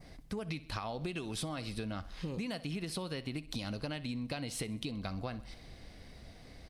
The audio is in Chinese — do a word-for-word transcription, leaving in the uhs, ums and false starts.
拄啊日头要落山的时阵啊，你若伫迄个所在伫咧行，就敢若人间的仙境共款。